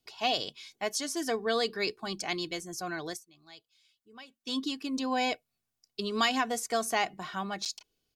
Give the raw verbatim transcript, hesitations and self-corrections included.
okay. That's just is a really great point to any business owner listening. Like, you might think you can do it and you might have the skill set, but how much